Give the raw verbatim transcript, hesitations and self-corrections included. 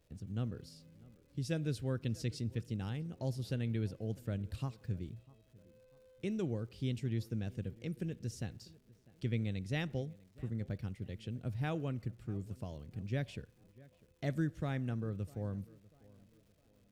of numbers. He sent this work in sixteen fifty-nine, also sending to his old friend Khâkhevi. In the work, he introduced the method of infinite descent, giving an example, proving it by contradiction, of how one could prove the following conjecture. Every prime number of the form